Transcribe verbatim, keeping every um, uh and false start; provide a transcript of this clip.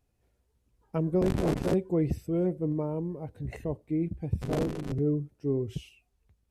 Am gyfnodau gweithwyr fy mam ac yn llogi pethau yn rhyw drws.